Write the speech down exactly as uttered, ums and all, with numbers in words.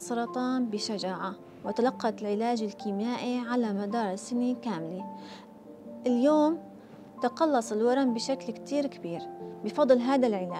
السرطان بشجاعة وتلقت العلاج الكيميائي على مدار سنة كاملة. اليوم تقلص الورم بشكل كتير كبير بفضل هذا العلاج.